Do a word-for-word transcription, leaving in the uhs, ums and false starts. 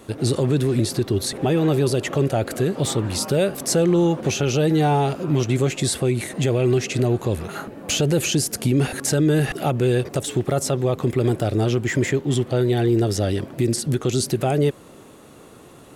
z obydwu instytucji. Mają nawiązać kontakty osobiste w celu poszerzenia możliwości swoich działalności naukowych. Przede wszystkim chcemy, aby ta współpraca była komplementarna, żebyśmy się uzupełniali nawzajem, więc wykorzystywanie